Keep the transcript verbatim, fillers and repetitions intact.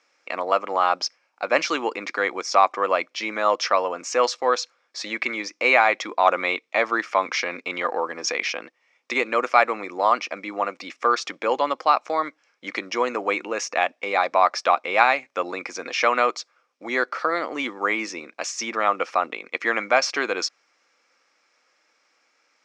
and Eleven Labs eventually will integrate with software like Gmail, Trello, and Salesforce, so you can use A I to automate every function in your organization. To get notified when we launch and be one of the first to build on the platform, you can join the waitlist at A I box dot A I. The link is in the show notes. We are currently raising a seed round of funding. If you're an investor that is